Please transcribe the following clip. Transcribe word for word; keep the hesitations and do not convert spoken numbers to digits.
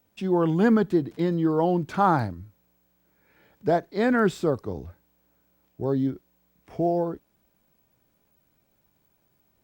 you are limited in your own time. That inner circle where you pour